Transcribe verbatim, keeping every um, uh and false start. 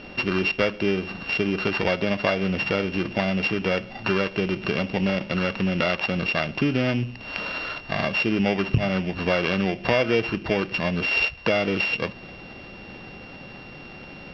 The respective city official identified in the strategy plan the city directed to implement and recommend action assigned to them. Uh, city Mober's planner will provide annual progress reports on the status of